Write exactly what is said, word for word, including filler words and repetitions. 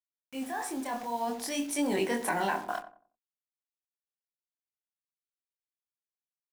你知道新加坡最近有一个展览吗？